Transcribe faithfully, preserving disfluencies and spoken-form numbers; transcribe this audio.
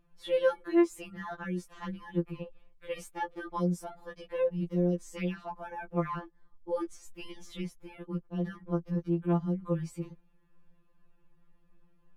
শ্ৰীলংকাৰ সেনা আৰু স্থানীয় লোকে খ্ৰীষ্টাব্দ পঞ্চম শতিকাৰ ভিতৰত চেৰাসকলৰ পৰা উচ্চ ষ্টীল সৃষ্টিৰ উৎপাদন পদ্ধতি গ্ৰহণ কৰিছিল।